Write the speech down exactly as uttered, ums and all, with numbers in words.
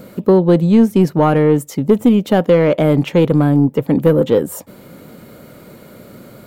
People would use these waters to visit each other and trade among different villages.